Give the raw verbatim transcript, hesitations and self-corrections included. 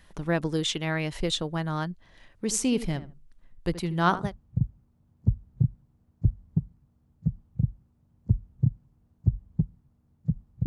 The revolutionary official went on, "Receive him, but do not let..."